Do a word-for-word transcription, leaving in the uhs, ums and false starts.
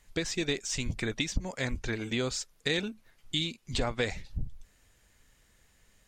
especie de sincretismo entre el dios El y Yahvé.